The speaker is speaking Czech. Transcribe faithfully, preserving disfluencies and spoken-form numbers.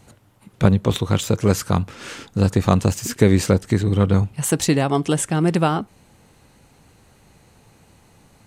paní posluchačce tleskám za ty fantastické výsledky s úrodou. Já se přidávám, tleskáme dva.